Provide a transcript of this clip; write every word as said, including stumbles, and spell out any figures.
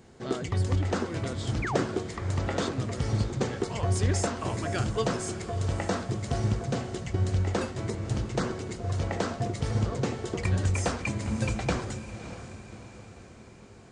Uh, use one to forward a nudge. Nudge another. Oh, serious? Oh my god, I love this.